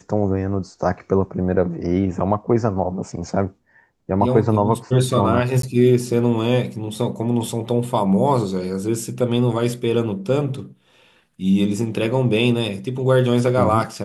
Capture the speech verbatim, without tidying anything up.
estão ganhando destaque pela primeira vez. É uma coisa nova, assim, sabe? E é uma E é um- coisa nova uns que funciona. personagens que você não é, que não são, como não são tão famosos, aí, às vezes você também não vai esperando tanto e eles entregam bem, né? Tipo Guardiões da Sim. Galáxia.